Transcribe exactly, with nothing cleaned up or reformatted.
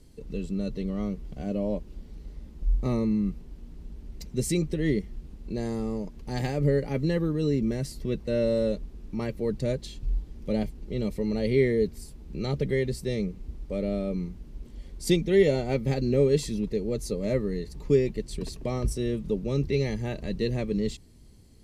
There's nothing wrong at all. Um, the Sync three. Now, I have heard, I've never really messed with the My Ford Touch, but I, you know, from what I hear, it's not the greatest thing. But um, Sync three, I, I've had no issues with it whatsoever. It's quick, it's responsive. The one thing I had, I did have an issue.